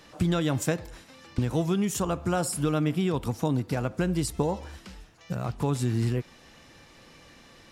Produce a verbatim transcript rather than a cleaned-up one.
Pinoy, en fait, on est revenu sur la place de la mairie. Autrefois, on était à la plaine des sports euh, à cause des élections.